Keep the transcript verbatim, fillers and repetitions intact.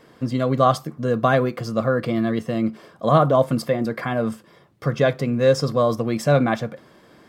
You know, we lost the, the bye week because of the hurricane and everything. A lot of Dolphins fans are kind of projecting this as well as the week seven matchup